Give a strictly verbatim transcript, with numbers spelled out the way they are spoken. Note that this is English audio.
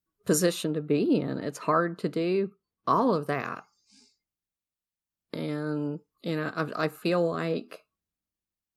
position to be in. It's hard to do all of that. And, you know, I, I feel like